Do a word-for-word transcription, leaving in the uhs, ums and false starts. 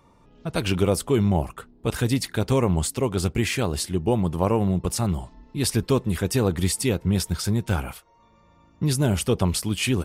а также городской морг, подходить к которому строго запрещалось любому дворовому пацану, если тот не хотел огрести от местных санитаров. Не знаю, что там случилось,